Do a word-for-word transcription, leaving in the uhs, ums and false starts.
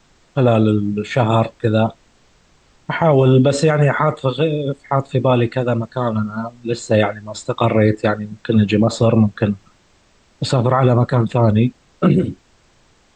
خلال الشهر كذا. أحاول، بس يعني حاط في غ- حاط في بالي كذا مكان. أنا لسه يعني ما استقريت، يعني ممكن أجي مصر، ممكن أسافر على مكان ثاني.